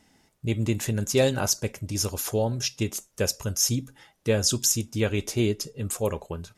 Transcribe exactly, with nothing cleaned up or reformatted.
Neben den finanziellen Aspekten dieser Reform steht das Prinzip der Subsidiarität im Vordergrund.